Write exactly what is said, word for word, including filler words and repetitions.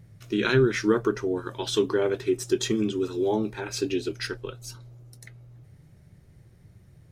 The Irish repertoire also gravitates to tunes with long passages of triplets.